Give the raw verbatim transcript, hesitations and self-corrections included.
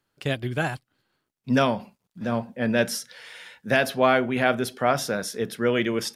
Can't do that. No, no. And that's, that's why we have this process. It's really to establish